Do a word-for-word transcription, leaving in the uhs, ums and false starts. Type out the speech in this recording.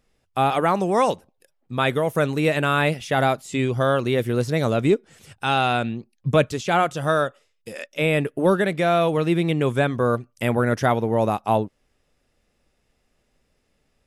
uh, around the world. My girlfriend Leah and I, shout out to her. Leah, if you're listening, I love you. Um, but to shout out to her, and we're going to go, we're leaving in November, and we're going to travel the world. I'll, I'll